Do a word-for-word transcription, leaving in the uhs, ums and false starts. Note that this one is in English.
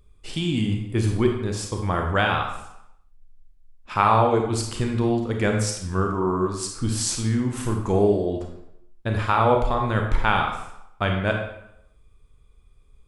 He is witness of my wrath, how it was kindled against murderers who slew for gold, and how upon their path I met